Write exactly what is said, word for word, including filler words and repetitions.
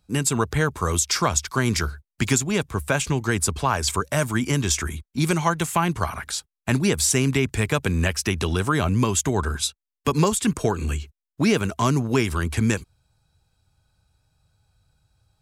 Maintenance and repair pros trust Grainger because we have professional-grade supplies for every industry, even hard-to-find products. And we have same-day pickup and next-day delivery on most orders. But most importantly, we have an unwavering commitment.